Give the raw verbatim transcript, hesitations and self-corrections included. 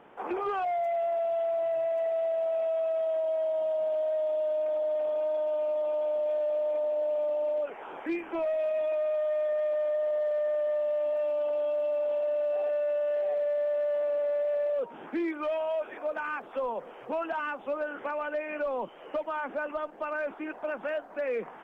Golazo, golazo del Sabalero. Tomás Galván para decir presente.